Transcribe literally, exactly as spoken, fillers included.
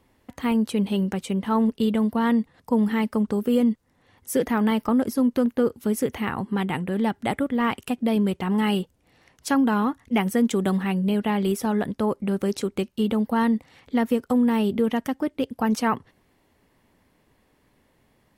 thanh truyền hình và truyền thông Y Dong Kwan cùng hai công tố viên. Dự thảo này có nội dung tương tự với dự thảo mà đảng đối lập đã rút lại cách đây mười tám ngày. Trong đó, Đảng Dân Chủ đồng hành nêu ra lý do luận tội đối với Chủ tịch Y Dong Kwan là việc ông này đưa ra các quyết định quan trọng